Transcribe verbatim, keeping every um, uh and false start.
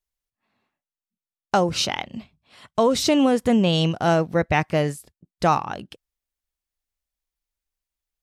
Ocean. Ocean was the name of Rebecca's dog.